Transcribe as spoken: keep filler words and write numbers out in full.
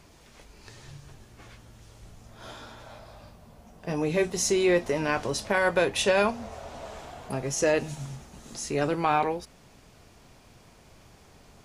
And we hope to see you at the Annapolis Powerboat Show. Like I said, see other models.